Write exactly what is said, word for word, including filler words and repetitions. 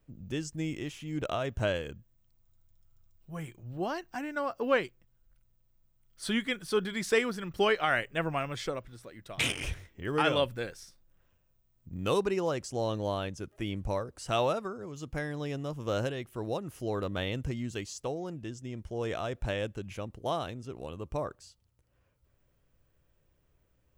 Disney issued iPad. Wait, what? I didn't know. Wait. So you can. So did he say he was an employee? All right, never mind. I'm gonna shut up and just let you talk. Here we I go. I love this. Nobody likes long lines at theme parks. However, it was apparently enough of a headache for one Florida man to use a stolen Disney employee iPad to jump lines at one of the parks.